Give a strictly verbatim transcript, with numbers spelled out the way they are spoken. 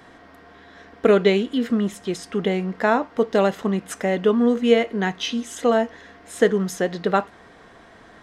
Prodej i v místě Studénka po telefonické domluvě na čísle sedm set dva.